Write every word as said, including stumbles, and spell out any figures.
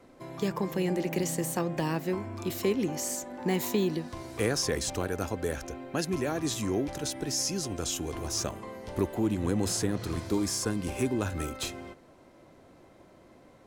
E acompanhando ele crescer saudável e feliz, né, filho? Essa é a história da Roberta, mas milhares de outras precisam da sua doação. Procure um Hemocentro e doe sangue regularmente.